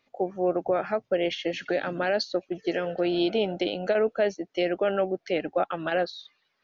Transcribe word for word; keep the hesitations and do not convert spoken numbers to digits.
kuvurwa hakoreshejwe amaraso kugira ngo yirinde ingaruka ziterwa no guterwa amaraso